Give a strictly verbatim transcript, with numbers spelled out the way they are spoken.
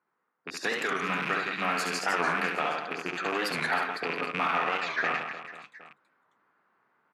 The state government recognizes Aurangabad as the tourism capital of Maharashtra.